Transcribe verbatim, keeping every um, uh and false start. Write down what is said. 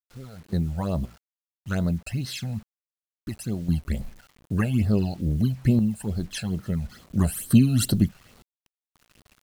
heard in Ramah, lamentation, bitter weeping. Rahel weeping for her children, refused to be